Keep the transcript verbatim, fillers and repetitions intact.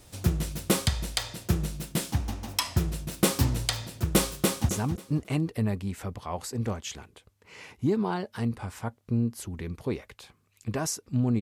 Gesamten Endenergieverbrauchs in Deutschland. Hier mal ein paar Fakten zu dem Projekt. Das